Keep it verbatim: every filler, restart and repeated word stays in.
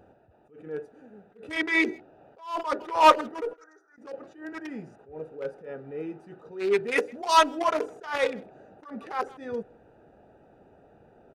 Clicking it. Hakimi! Oh my god, we've got to finish these opportunities! Corner for West Ham, need to clear this one! What a save from Castile!